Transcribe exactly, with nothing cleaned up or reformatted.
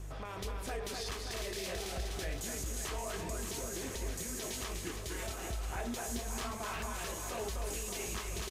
My type of shit, yeah, yeah, man, you can start one, you don't come to real. I'm not my mama, I'm so